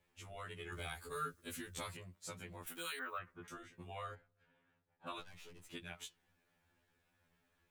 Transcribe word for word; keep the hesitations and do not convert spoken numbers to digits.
war to get her back. Or if you're talking something more familiar, like the Trojan War, Helen actually gets kidnapped.